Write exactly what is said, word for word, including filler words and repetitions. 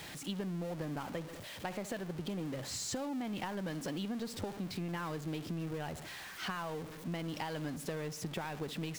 It's even more than that. Like, like I said at the beginning, there's so many elements, and even just talking to you now is making me realize how many elements there is to drag, which makes